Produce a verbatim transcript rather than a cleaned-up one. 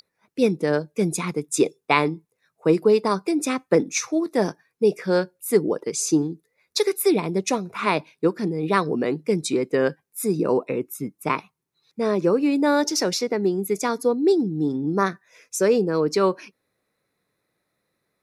变得更加的简单，回归到更加本初的那颗自我的心。这个自然的状态有可能让我们更觉得自由而自在。那由于呢这首诗的名字叫做命名嘛，所以呢我就